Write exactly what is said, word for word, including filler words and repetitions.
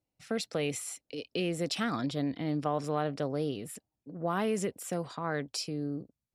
first place is a challenge and, and involves a lot of delays. Why is it so hard to